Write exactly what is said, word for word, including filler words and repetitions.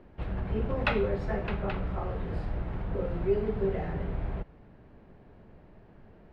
People who are psychopharmacologists who are really good at it